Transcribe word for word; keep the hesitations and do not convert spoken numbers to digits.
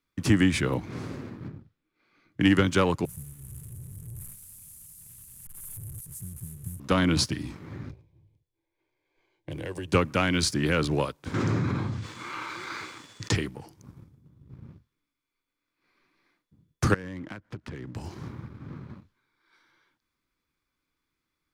T V show, an evangelical dynasty. And every Duck Dynasty has what? Table. Praying at the table.